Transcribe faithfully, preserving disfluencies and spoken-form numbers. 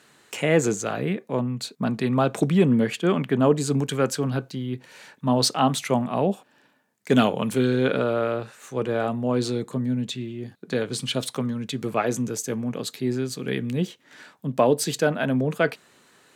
Käse sei und man den mal probieren möchte. Und genau diese Motivation hat die Maus Armstrong auch. Genau, und will äh, vor der Mäuse-Community, der Wissenschaftscommunity beweisen, dass der Mond aus Käse ist oder eben nicht. Und baut sich dann eine Mondrakete.